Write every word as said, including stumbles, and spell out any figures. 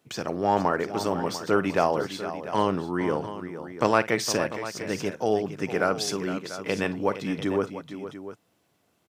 at a Walmart, it was almost thirty dollars. Unreal. But like I said, they get old, they get obsolete, and then what do you do with